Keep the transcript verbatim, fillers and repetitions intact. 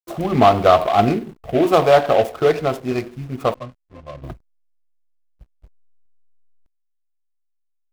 Kuhlmann gab an, Prosawerke auf Kirchners Direktiven verfasst zu haben.